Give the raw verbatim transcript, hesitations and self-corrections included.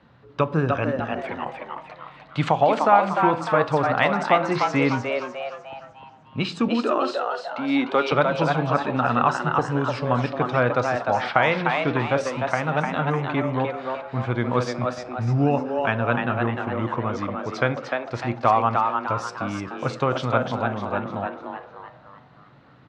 Doppelrentenempfänger. Die Voraussagen für zweitausendeinundzwanzig sehen nicht so gut aus. Die Deutsche Rentenversicherung hat in einer ersten Prognose schon mal mitgeteilt, dass es wahrscheinlich für den Westen keine Rentenerhöhung geben wird und für den Osten nur eine Rentenerhöhung von null Komma sieben Prozent. Das liegt daran, dass die ostdeutschen Rentnerinnen und Rentner